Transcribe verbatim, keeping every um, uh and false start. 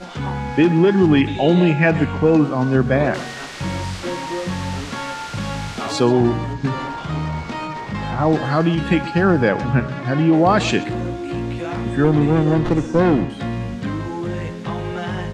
They literally only had the clothes on their back. So how how do you take care of that? How do you wash it if you're only wearing one coat of clothes?